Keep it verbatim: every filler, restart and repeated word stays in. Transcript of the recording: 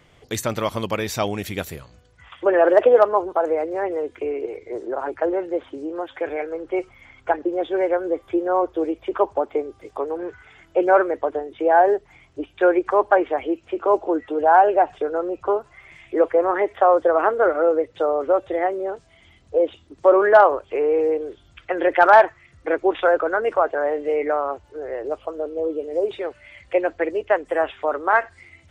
están trabajando para esa unificación? Bueno, la verdad que llevamos un par de años en el que los alcaldes decidimos que realmente Campiña Sur era un destino turístico potente, con un enorme potencial histórico, paisajístico, cultural, gastronómico. Lo que hemos estado trabajando a lo largo de estos dos, tres años es, por un lado, eh, en recabar recursos económicos a través de los, eh, los fondos Next Generation que nos permitan transformar